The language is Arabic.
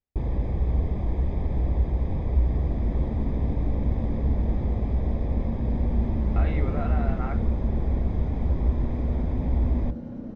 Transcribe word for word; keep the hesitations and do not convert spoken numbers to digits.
ايوه، لا انا انا عارف.